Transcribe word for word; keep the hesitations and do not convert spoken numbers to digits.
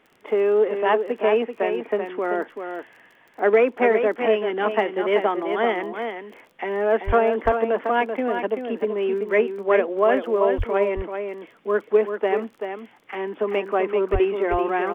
too. If that's the case, then since we're our ratepayers are paying enough as it is on the land, and let's try and cut them a slack too. Instead of keeping the rate what it was, we'll try and work with them, and so make life a little bit easier all around.